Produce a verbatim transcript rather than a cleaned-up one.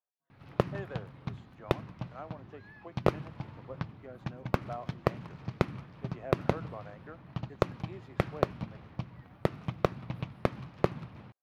Hey there, this is John, and I want to take a quick minute to let you guys know about Anchor. If you haven't heard about Anchor, it's the easiest way to make